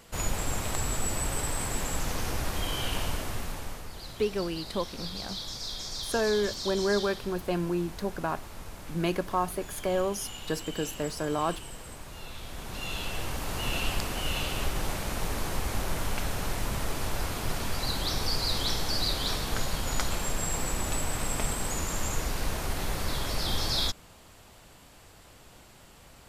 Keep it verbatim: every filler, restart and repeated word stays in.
Big are we talking here? So when we're working with them, we talk about megaparsec scales just because they're so large.